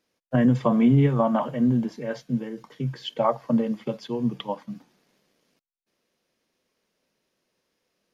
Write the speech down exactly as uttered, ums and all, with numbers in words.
Seine Familie war nach Ende des Ersten Weltkriegs stark von der Inflation betroffen.